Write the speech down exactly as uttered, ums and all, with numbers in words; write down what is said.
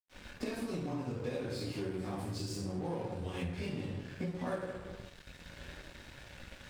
Definitely one of the better security conferences in the world, in my opinion, in part